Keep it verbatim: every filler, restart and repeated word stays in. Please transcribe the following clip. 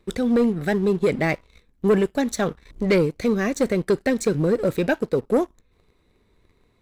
thông minh, văn minh hiện đại, nguồn lực quan trọng để Thanh Hóa trở thành cực tăng trưởng mới ở phía Bắc của Tổ quốc.